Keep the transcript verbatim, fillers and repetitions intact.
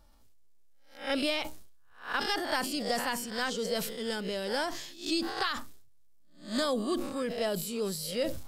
Eh bien, après tentative d'assassinat, Joseph Lambert là, qui t'a dans route pour le perdu aux yeux,